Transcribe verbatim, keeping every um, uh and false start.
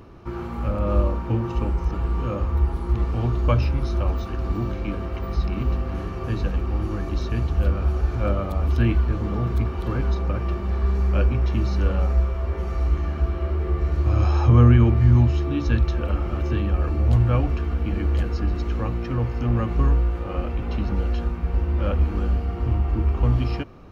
uh, both of the, uh, the old fascist house and look here, you can see it. As I already said, uh, uh, they have no big cracks, but uh, it is uh, uh, very obviously that uh, they are worn out. Here you can see the structure of the rubber. Uh, it is not uh, even in good condition.